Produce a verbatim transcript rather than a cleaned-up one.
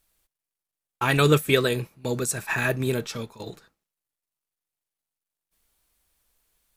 I know the feeling. MOBAs have had me in a chokehold.